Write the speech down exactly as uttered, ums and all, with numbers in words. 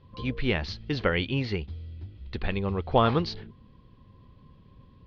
The U P S is very easy. Depending on requirements,